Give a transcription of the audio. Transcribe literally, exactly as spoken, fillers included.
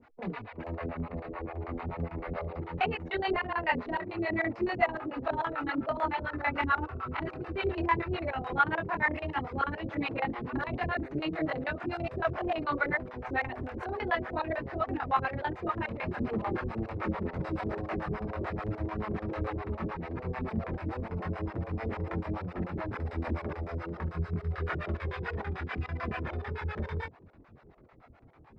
Hey, it's Julie Nana checking in her two thousand twelve. I'm on Soul Island right now, and it's going to be having you a lot of partying and a lot of drinking. My dog's nature that nobody wakes up with a hangover, so I got some soda, let's water, coconut water. Let's go hydrate some people.